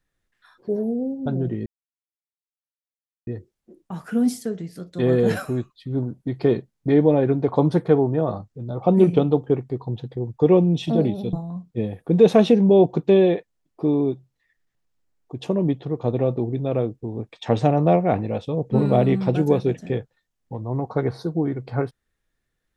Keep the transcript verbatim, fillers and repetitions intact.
오, 환율이. 예, 아, 그런 시절도 있었죠. 맞아요. 예, 그 지금 이렇게 네이버나 이런 데 검색해 보면 옛날 환율 네. 변동표 이렇게 검색해 보면 그런 어, 시절이 있었어요. 어, 예. 근데 사실 뭐 그때 그 그 천 원 밑으로 가더라도 우리나라 그 이렇게 잘 사는 나라가 아니라서 돈을 많이 음, 가지고 맞아요, 와서 맞아요. 이렇게 뭐 넉넉하게 쓰고 이렇게 할